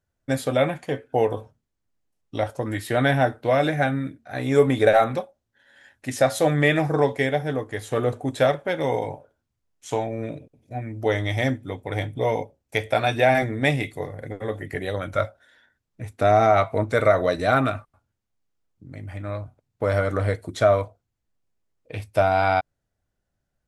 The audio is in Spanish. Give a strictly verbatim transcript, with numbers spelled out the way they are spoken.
venezolanas que por las condiciones actuales han, han ido migrando. Quizás son menos rockeras de lo que suelo escuchar, pero son un buen ejemplo. Por ejemplo, que están allá en México, era lo que quería comentar. Está Ponte Raguayana, me imagino puedes haberlos escuchado. Está